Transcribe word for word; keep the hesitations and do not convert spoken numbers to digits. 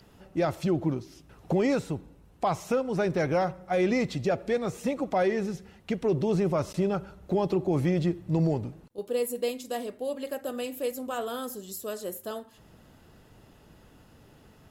e a Fiocruz. Com isso, passamos a integrar a elite de apenas cinco países que produzem vacina contra o Covid no mundo. O presidente da República também fez um balanço de sua gestão